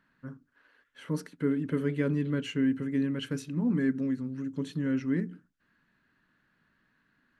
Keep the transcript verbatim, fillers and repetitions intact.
Ouais. Je pense qu'ils peuvent, ils peuvent gagner le match, euh, ils peuvent gagner le match facilement, mais bon, ils ont voulu continuer à jouer.